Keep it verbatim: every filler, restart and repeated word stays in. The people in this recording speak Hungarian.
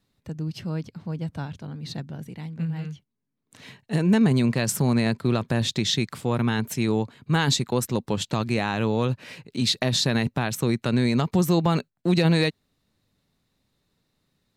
Tehát úgy, hogy, hogy a tartalom is ebbe az irányba uh-huh. megy. Nem menjünk el szó nélkül a Pesti Sik formáció másik oszlopos tagjáról is essen egy pár szó itt a Női Napozóban. Ugyan ő egy